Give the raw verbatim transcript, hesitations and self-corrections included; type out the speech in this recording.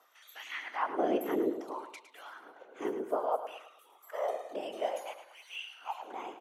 Và đã mời anh tổ chức đoàn hành vô biệt để gửi đến quý vị ngày hôm nay.